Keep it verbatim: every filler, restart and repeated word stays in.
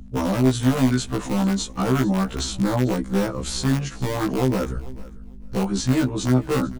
While I was viewing this performance, I remarked a smell like that of singed horn or leather, though his hand was not burned.